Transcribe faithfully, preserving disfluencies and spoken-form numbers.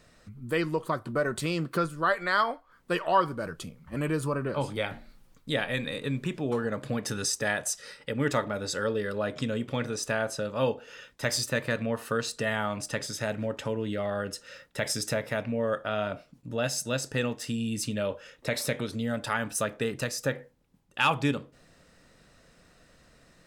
they look like the better team because right now they are the better team, and it is what it is. Oh, yeah. Yeah, and, and people were going to point to the stats, and we were talking about this earlier. Like, you know, you point to the stats of, oh, Texas Tech had more first downs, Texas had more total yards, Texas Tech had more uh, less less penalties. You know, Texas Tech was near on time. It's like they Texas Tech outdid them.